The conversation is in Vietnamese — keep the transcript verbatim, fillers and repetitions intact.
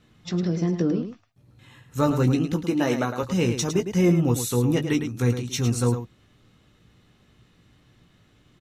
trong thời gian tới. Vâng, với những thông tin này, bà có thể cho biết thêm một số nhận định về thị trường dầu